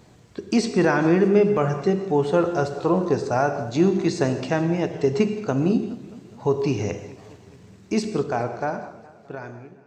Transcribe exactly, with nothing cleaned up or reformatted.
तो इस पिरामिड में बढ़ते पोषण स्तरों के साथ जीव की संख्या में अत्यधिक कमी होती है। इस प्रकार का पिरामिड